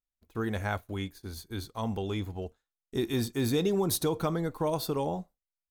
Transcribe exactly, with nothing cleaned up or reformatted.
three and a half weeks is is unbelievable. Is is anyone still coming across at all?